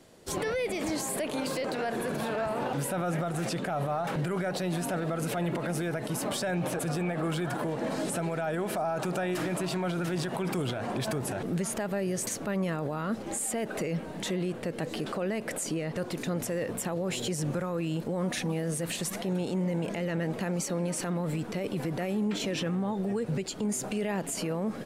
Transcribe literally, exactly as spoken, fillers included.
dowiedzieć już z takich rzeczy bardzo dużo. Wystawa jest bardzo ciekawa. Druga część wystawy bardzo fajnie pokazuje taki sprzęt codziennego użytku samurajów, a tutaj więcej się może dowiedzieć o kulturze i sztuce. Wystawa jest wspaniała. Sety, czyli te takie kolekcje dotyczące całości zbroi, łącznie ze wszystkimi innymi elementami, są niesamowite i wydaje mi się, że mogły być inspiracją